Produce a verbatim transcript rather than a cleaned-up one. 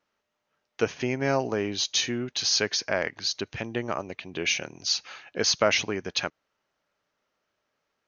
The female lays two to six eggs depending on the conditions, especially the temperature.